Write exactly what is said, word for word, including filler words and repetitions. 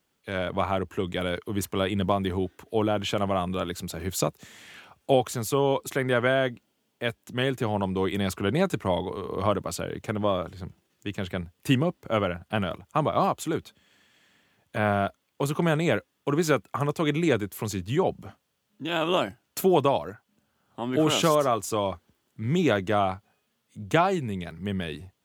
eh, var här och pluggade och vi spelade innebandy ihop och lärde känna varandra liksom så här hyfsat. Och sen så slängde jag iväg ett mejl till honom då innan jag skulle ner till Prag och hörde bara så här, kan det vara liksom, vi kanske kan teama upp över en öl? Han bara, ja absolut. Eh, och så kom jag ner och då visade jag att han har tagit ledigt från sitt jobb. Jävlar. Två dagar. Och kör alltså mega guidningen med mig